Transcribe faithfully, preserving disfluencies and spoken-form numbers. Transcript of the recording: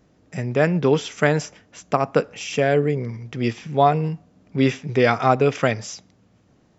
And then those friends started sharing with one with their other friends.